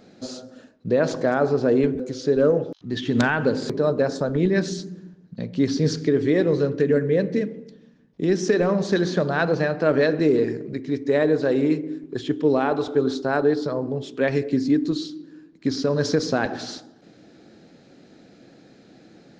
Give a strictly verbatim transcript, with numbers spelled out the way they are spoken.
dez casas aí que serão destinadas então, a dez famílias né, que se inscreveram anteriormente e serão selecionadas né, através de, de critérios aí estipulados pelo Estado, aí são alguns pré-requisitos que são necessários.